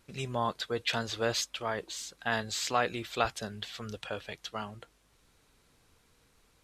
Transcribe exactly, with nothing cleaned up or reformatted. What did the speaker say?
Slightly marked with transverse stripes and slightly flattened from the perfect round.